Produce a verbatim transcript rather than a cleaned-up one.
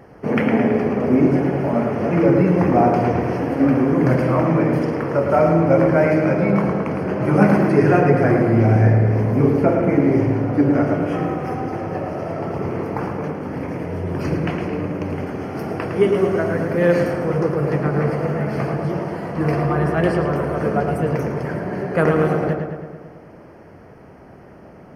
और बड़ी अजीब बात है, इन दोनों घटनाओं में सत्तारूढ़ दल का एक अजीब जो है चेहरा दिखाई दिया है, जो सबके लिए चिंता का विषय है। ये जो उत्तराखंड के पूर्व पत्रिका जो हमारे सारे सवालों का बाकी से कैमरा मैन